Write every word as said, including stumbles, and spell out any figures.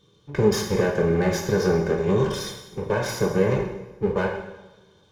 Que inspirat en mestres anteriors, va saber, va